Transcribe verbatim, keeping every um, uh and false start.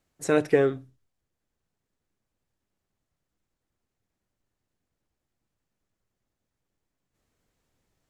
سنة كام؟